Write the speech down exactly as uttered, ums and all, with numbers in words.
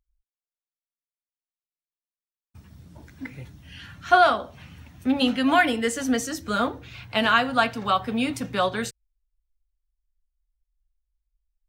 Okay. Hello, I mean good morning. This is Missus Bloom, and I would like to welcome you to Builders